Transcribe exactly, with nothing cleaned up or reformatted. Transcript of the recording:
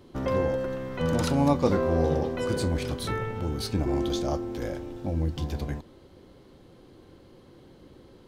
もうその中でこう靴も一つ僕好きなものとしてあって思い切って飛び込む。